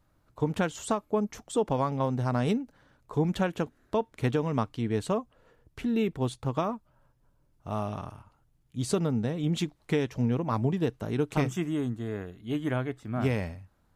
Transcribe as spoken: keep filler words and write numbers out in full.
검찰 수사권 축소 법안 가운데 하나인 검찰청법 개정을 막기 위해서 필리버스터가 아, 있었는데 임시국회 종료로 마무리됐다. 이렇게 잠시 뒤에 이제 얘기를 하겠지만 예.